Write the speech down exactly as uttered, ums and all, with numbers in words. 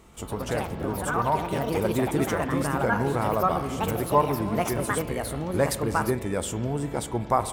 Concerti per uno Sconocchia e la direttrice artistica Nura Alabash, nel ricordo di Vincenzo Spera, l'ex presidente di Assumusica scomparso